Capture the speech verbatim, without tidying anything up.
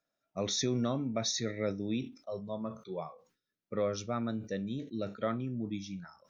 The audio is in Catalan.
El seu nom va ser reduït al nom actual, però es va mantenir l'acrònim original.